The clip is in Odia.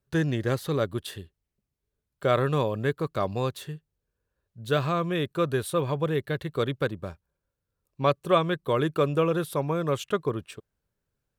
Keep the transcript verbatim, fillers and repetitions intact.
ମୋତେ ନିରାଶ ଲାଗୁଛି, କାରଣ ଅନେକ କାମ ଅଛି ଯାହା ଆମେ ଏକ ଦେଶ ଭାବରେ ଏକାଠି କରିପାରିବା, ମାତ୍ର ଆମେ କଳିକନ୍ଦଳରେ ସମୟ ନଷ୍ଟ କରୁଛୁ।